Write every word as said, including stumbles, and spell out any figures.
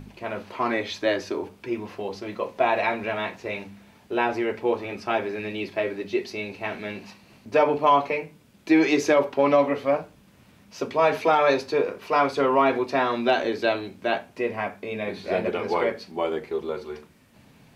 kind of punish their sort of people for. So we've got bad Amdram acting, lousy reporting and typers in the newspaper, the Gypsy encampment, double parking, do-it-yourself pornographer, supplied flowers to flowers to a rival town. That is um, that did have you know end up in the script. Why they killed Leslie?